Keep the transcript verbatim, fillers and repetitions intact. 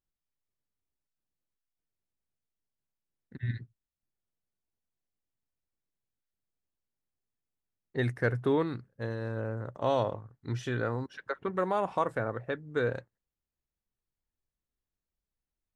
مم. الكرتون اه, آه مش هو مش الكرتون بالمعنى الحرفي، انا بحب.